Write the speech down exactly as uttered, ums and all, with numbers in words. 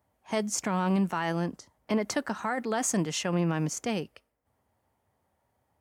headstrong and violent, and it took a hard lesson to show me my mistake.